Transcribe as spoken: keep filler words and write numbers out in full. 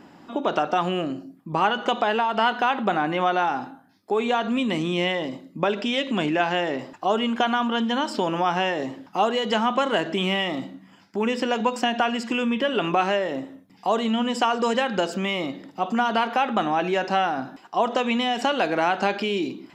आपको बताता हूँ, भारत का पहला आधार कार्ड बनाने वाला कोई आदमी नहीं है बल्कि एक महिला है और इनका नाम रंजना सोनवा है और यह जहाँ पर रहती हैं पुणे से लगभग सैंतालीस किलोमीटर लंबा है और इन्होंने साल दो हज़ार दस में अपना आधार कार्ड बनवा लिया था और तब इन्हें ऐसा लग रहा था कि